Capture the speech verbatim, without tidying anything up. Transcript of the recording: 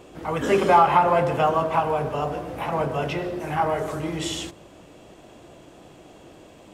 I would think about how do I develop, how do I, bub, how do I budget, and how do I produce